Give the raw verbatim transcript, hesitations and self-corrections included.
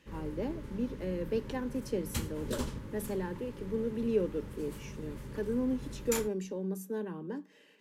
halde bir e, beklenti içerisinde oluyor. Mesela diyor ki bunu biliyordur diye düşünüyorum. Kadın onu hiç görmemiş olmasına rağmen